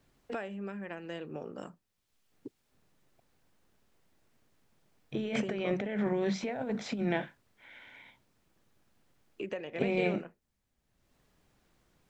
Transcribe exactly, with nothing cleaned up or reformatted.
país más grande del mundo? Y estoy Cinco. entre Rusia o China. Y tenés que elegir Eh, uno.